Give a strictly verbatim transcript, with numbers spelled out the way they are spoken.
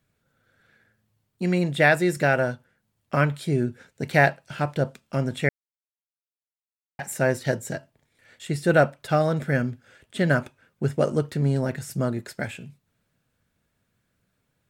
You mean Jazzy's got a... On cue, the cat hopped up on the chair. Cat-sized headset. She stood up, tall and prim, chin up, with what looked to me like a smug expression.